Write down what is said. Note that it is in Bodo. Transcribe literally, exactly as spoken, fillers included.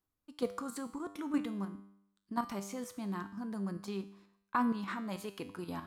जेकेटखौ जोबोद लुबैदोंमोन, नाथाय सेल्समेनआ होनदोंमोन दि आंनि हामनाय जेकेट गैया।